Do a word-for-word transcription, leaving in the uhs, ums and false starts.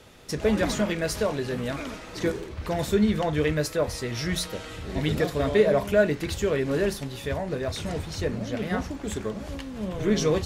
C'est pas une version remastered les amis, hein. Parce que quand Sony vend du remastered c'est juste en mille quatre-vingts p, alors que là les textures et les modèles sont différents de la version officielle. Donc j'ai rien. Je voulais que je retire